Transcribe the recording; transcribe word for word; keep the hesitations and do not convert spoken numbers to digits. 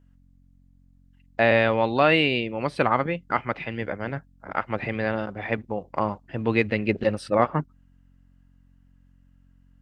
آه والله، ممثل عربي احمد حلمي بامانه. احمد حلمي ده انا بحبه، اه بحبه جدا جدا الصراحه.